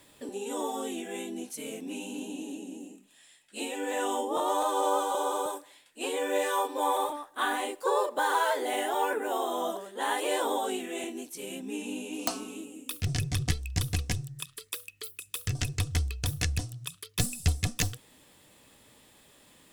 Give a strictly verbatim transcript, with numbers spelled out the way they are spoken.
ní o ire ní tèmi, ire owó, ire ọmọ, àìkú baálẹ̀ ọrọ̀ láyé o ire ní tèmi.